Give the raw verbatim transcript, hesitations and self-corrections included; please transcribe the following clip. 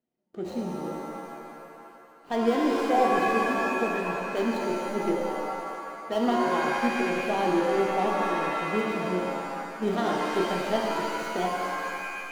på sin måde. Herhjemme står vi på den danske model. Danmark har dybt ansvarlige over fagforeninger og virksomheder. Vi har et fantastisk stærkt